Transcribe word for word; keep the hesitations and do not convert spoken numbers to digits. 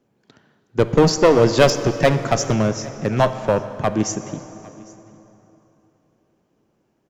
The poster was just to thank customers and not for publicity.